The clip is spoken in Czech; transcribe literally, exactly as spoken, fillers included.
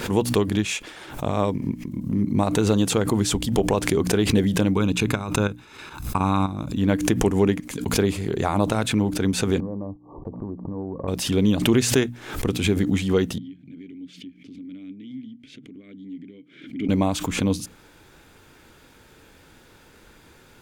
Od to, když uh, máte za něco jako vysoký poplatky, o kterých nevíte nebo je nečekáte, a jinak ty podvody, o kterých já natáčím, nebo kterým se věnuju, tak to většinou cílený na turisty, protože využívají té nevědomosti. To znamená, nejlíp se podvádí někdo, kdo nemá zkušenost